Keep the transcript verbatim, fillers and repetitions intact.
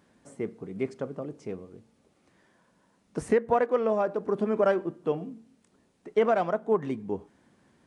Save করি ডেস্কটপে, তাহলে সেভ হবে। তো সেভ পরে করলে হয়তো প্রথমে করাই উত্তম। তো এবার আমরা কোড লিখব।